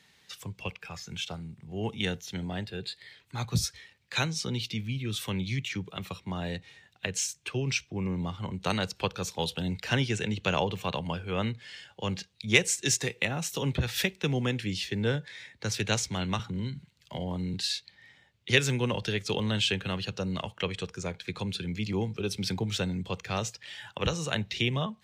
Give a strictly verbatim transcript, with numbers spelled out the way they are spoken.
von Podcasts entstanden, wo ihr zu mir meintet, Markus, kannst du nicht die Videos von YouTube einfach mal als Tonspur machen und dann als Podcast rausbringen? Kann ich es endlich bei der Autofahrt auch mal hören? Und jetzt ist der erste und perfekte Moment, wie ich finde, dass wir das mal machen. Und ich hätte es im Grunde auch direkt so online stellen können, aber ich habe dann auch, glaube ich, dort gesagt, wir kommen zu dem Video. Würde jetzt ein bisschen komisch sein in dem Podcast. Aber das ist ein Thema,